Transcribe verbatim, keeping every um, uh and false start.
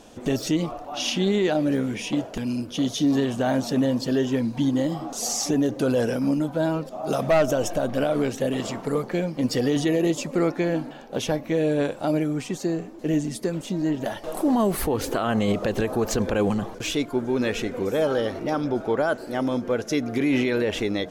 Și am reușit în cei cincizeci de ani să ne înțelegem bine, să ne tolerăm unul pe altul. La baza asta, dragostea reciprocă, înțelegerea reciprocă, așa că am reușit să rezistăm cincizeci de ani. Cum au fost anii petrecuți împreună? Și cu bune și cu rele, ne-am bucurat, ne-am împărțit grijile și